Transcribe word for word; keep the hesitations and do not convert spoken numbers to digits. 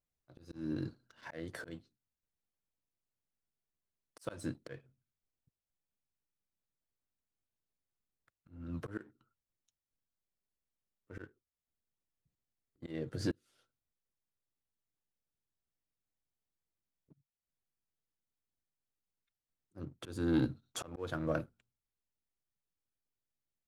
就是还可以，算是对。嗯，不是，不是，也不是，嗯，就是传播相关。